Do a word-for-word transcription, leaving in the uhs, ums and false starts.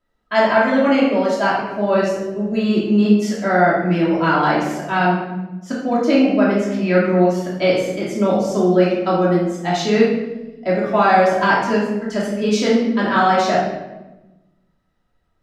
And I really want to acknowledge that because we need our male allies. Um, supporting women's career growth, it's, it's not solely a women's issue. It requires active participation and allyship.